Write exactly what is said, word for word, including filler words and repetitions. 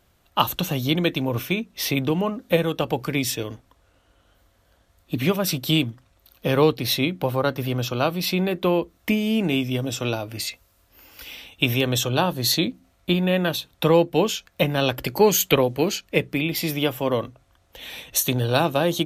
Αυτό θα γίνει με τη μορφή σύντομων ερωταποκρίσεων. Η πιο βασική ερώτηση που αφορά τη διαμεσολάβηση είναι το τι είναι η διαμεσολάβηση. Η διαμεσολάβηση είναι ένας τρόπος, εναλλακτικός τρόπος επίλυσης διαφορών. Στην Ελλάδα έχει